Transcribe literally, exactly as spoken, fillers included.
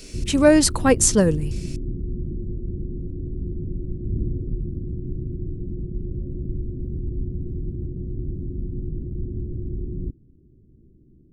She rose quite slowly.